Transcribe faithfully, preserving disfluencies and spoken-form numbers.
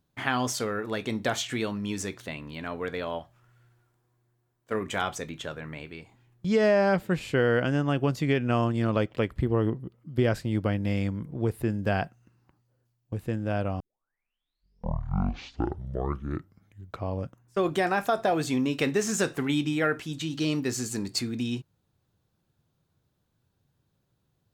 house or like industrial music thing, you know, where they all throw jobs at each other, maybe. Yeah, for sure. And then like once you get known, you know, like like people are be asking you by name within that within that um that market, you could call it. So again, I thought that was unique, and this is a three D R P G game. This isn't a two D.